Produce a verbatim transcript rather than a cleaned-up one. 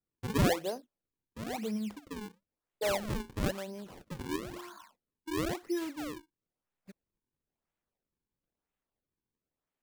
Geldi. Bu benim ben beni ne yapıyordum?